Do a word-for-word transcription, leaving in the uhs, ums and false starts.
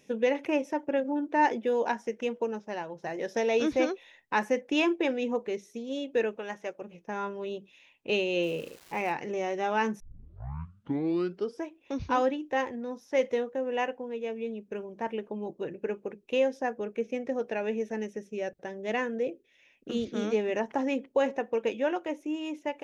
Supieras que esa pregunta yo hace tiempo no se la hago. O sea, yo se la hice Ujú, hace tiempo y me dijo que sí, pero que la hacía porque estaba muy, eh, a- le daba ansiedad. Todo. Entonces, ujú, ahorita no sé, tengo que hablar con ella bien y preguntarle como, pero, pero ¿por qué? O sea, ¿por qué sientes otra vez esa necesidad tan grande? Y, y ujú. de verdad estás dispuesta, porque yo lo que sí sé